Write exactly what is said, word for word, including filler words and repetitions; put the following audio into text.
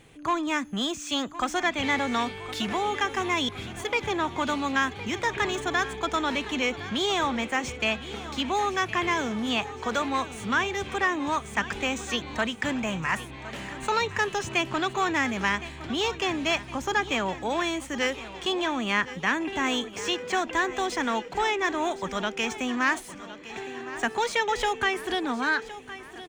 婚や妊娠、子育てなどの希望が叶い、すべての子どもが豊かに育つことのできる三重を目指して、希望が叶う三重子どもスマイルプランを策定し取り組んでいます。その一環としてこのコーナーでは、三重県で子育てを応援する企業や団体、市町担当者の声などをお届けしています。さあ、今週ご紹介するのは